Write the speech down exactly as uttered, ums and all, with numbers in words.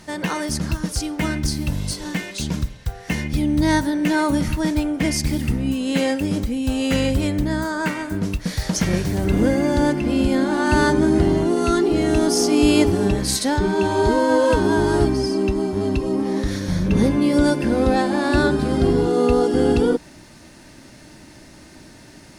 And all these cards you want to touch. You never know if winning this could really be enough. Take a look beyond the moon, you'll see the stars. When you look around, you know the